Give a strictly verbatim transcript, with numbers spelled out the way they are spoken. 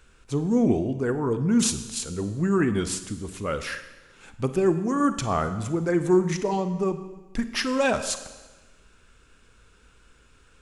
As a rule, they were a nuisance and a weariness to the flesh, but there were times when they verged on the picturesque.